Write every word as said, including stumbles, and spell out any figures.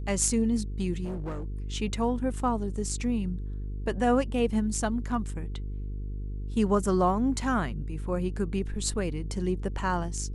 As soon as Beauty awoke, she told her father this dream, but though it gave him some comfort, he was a long time before he could be persuaded to leave the palace.